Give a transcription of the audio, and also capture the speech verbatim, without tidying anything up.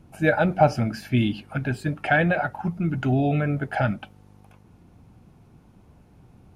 sehr anpassungsfähig, und es sind keine akuten Bedrohungen bekannt.